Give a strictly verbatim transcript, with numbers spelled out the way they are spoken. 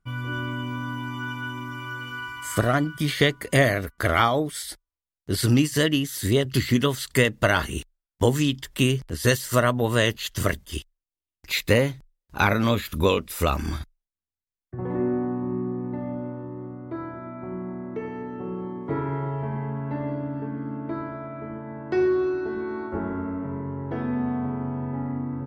František R. Kraus, Zmizelý svět židovské Prahy. Povídky ze Svrabové čtvrti. Čte Arnošt Goldflam.